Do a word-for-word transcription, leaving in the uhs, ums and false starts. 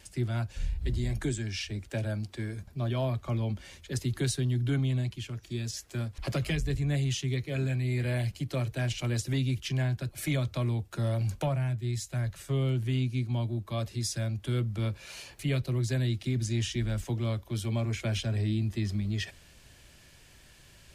fesztivál egy ilyen közösségteremtő nagy alkalom, és ezt így köszönjük Dömének is, aki ezt hát a kezdeti nehézségek ellenére kitartással ezt végigcsinálta. Fiatalok parádézták föl végig magukat, hiszen több fiatalok zenei képzésével foglalkozó marosvásárhelyi intézmény is